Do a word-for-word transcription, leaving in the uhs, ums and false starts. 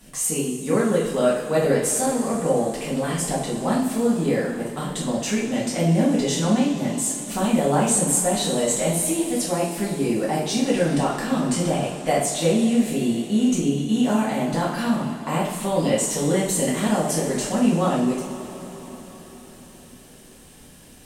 See, your lip look, whether it's subtle or bold, can last up to one full year with optimal treatment and no additional maintenance. Find a licensed specialist and see if it's right for you at Juvederm dot com today. That's J U V E D E R M dot com. Add fullness to lips in adults over twenty-one with